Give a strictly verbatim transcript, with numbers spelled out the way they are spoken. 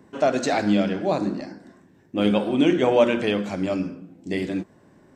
따르지 아니하려고 하느냐? 너희가 오늘 여호와를 배역하면 내일은